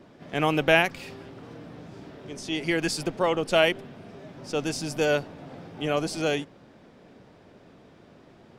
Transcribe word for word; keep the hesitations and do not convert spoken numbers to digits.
And on the back, you can see it here, this is the prototype. So this is the, you know, this is a